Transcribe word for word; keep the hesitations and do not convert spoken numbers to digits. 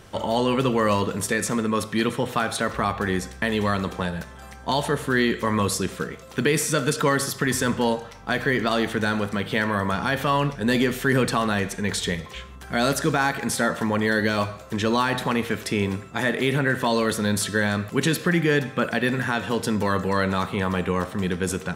all over the world and stay at some of the most beautiful five-star properties anywhere on the planet, all for free or mostly free. The basis of this course is pretty simple. I create value for them with my camera or my iPhone, and they give free hotel nights in exchange. All right, let's go back and start from one year ago. In July twenty fifteen, I had eight hundred followers on Instagram, which is pretty good, but I didn't have Hilton Bora Bora knocking on my door for me to visit them.